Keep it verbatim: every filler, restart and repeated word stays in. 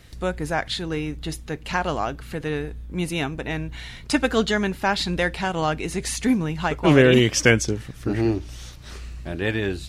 book is actually just the catalog for the museum, but in typical German fashion, their catalog is extremely high quality. Very extensive, for mm-hmm. sure. And it is